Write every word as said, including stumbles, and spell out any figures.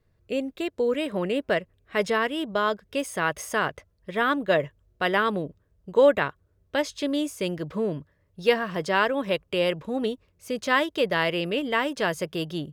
इनके पूरे होने पर हजारीबाग के साथ साथ रामगढ़, पलामू, गोडा, पश्चिमी सिंघभूम, यह हजारों हेक्टेयर भूमि सिंचाई के दायरे में लाई जा सकेगी।